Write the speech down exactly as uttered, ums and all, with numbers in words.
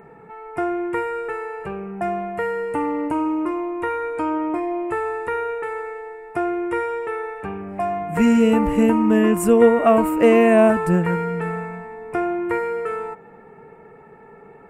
Wie im Himmel, so auf Erden.